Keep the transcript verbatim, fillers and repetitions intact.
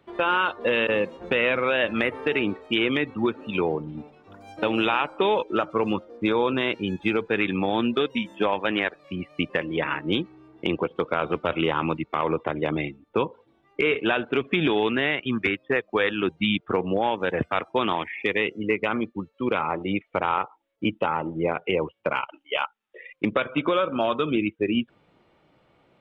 eh, per mettere insieme due filoni. Da un lato la promozione in giro per il mondo di giovani artisti italiani, e in questo caso parliamo di Paolo Tagliamento, e l'altro filone invece è quello di promuovere e far conoscere i legami culturali fra Italia e Australia. In particolar modo mi riferisco